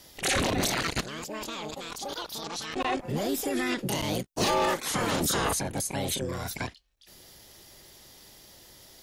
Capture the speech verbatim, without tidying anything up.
Later that day, you were calling to the station master.